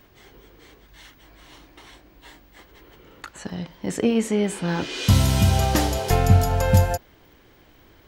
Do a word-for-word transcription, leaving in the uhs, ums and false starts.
So, as easy as that.